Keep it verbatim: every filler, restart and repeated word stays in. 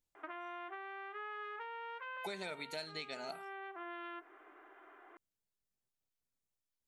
¿Cuál es la capital de Canadá?